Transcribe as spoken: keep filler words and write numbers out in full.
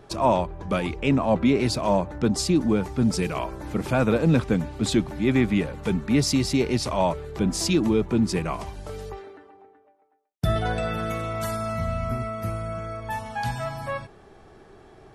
A by n a b s a punt co punt z a. Vir verdere inligting besoek w w w punt b c c s a punt co punt z a.